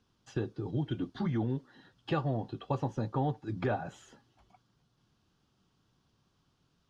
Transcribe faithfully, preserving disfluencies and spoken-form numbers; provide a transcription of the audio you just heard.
sept route de Pouillon, quarante, trois cent cinquante Gaas